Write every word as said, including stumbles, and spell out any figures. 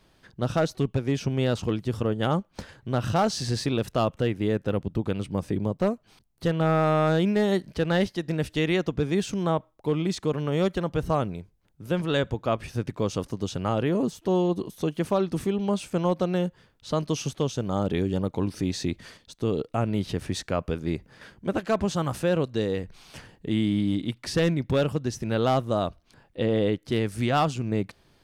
να χάσει το παιδί σου μία σχολική χρονιά, να χάσεις εσύ λεφτά από τα ιδιαίτερα που του έκανες μαθήματα και να, είναι, και να έχει και την ευκαιρία το παιδί σου να κολλήσει κορονοϊό και να πεθάνει. Δεν βλέπω κάποιο θετικό σε αυτό το σενάριο. Στο, στο κεφάλι του φίλου μας φαινόταν σαν το σωστό σενάριο για να ακολουθήσει, στο, αν είχε φυσικά παιδί. Μετά κάπως αναφέρονται οι, οι ξένοι που έρχονται στην Ελλάδα ε, και βιάζουν